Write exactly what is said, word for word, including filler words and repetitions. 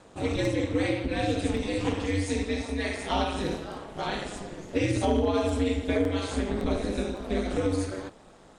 It gives me great pleasure to be introducing this next artist, right? This award means very much to me because it's a, a close